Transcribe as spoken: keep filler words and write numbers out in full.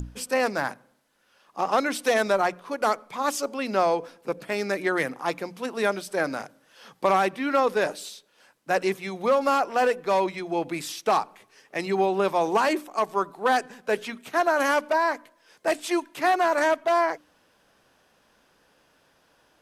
Understand that. Uh, understand that I could not possibly know the pain that you're in. I completely understand that. But I do know this, that if you will not let it go, you will be stuck. And you will live a life of regret that you cannot have back. That you cannot have back.